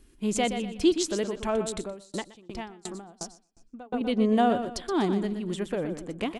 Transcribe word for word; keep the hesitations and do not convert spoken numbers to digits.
He said he'd teach the little toads to go snatching towns from us, but we didn't know at the time that he was referring to the gap.